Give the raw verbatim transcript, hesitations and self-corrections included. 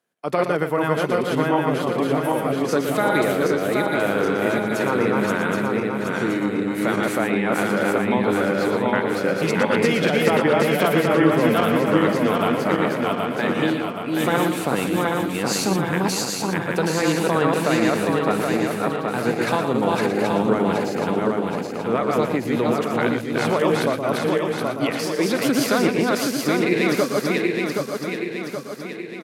I don't know if everyone else knows. So Fabio is an Italian man who found fame as a modeler sort of actor. He's not a D J, Fabio. Fabio's not that. He found fame somehow. I don't know how you find fame as a cover model on romance. So that was like his launch pad. That's what it looks like. Yes. He looks the same. He's got